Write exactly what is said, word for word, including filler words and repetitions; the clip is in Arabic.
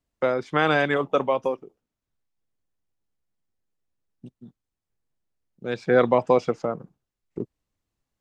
فاشمعنى يعني قلت اربعتاشر؟ ماشي، هي اربعتاشر فعلا.